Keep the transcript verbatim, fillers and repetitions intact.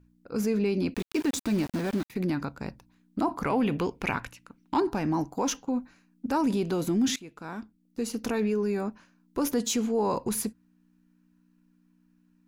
в заявлении, прикидывает, что нет, наверное, фигня какая-то. Но Кроули был практиком. Он поймал кошку, дал ей дозу мышьяка, то есть отравил ее, после чего усыпил